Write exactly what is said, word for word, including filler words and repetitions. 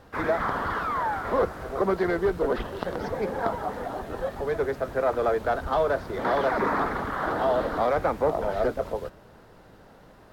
Mira. ¿Cómo tiene el viento? Un momento que están cerrando la ventana. Ahora sí, ahora sí. Ahora, ahora tampoco. Ahora, ahora tampoco.